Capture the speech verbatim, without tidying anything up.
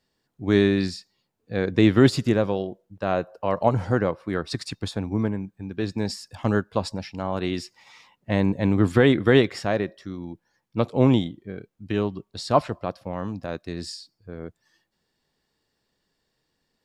with uh, diversity level that are unheard of. We are sixty percent women in, in the business, one hundred plus nationalities. And, and we're very, very excited to not only uh, build a software platform that is uh,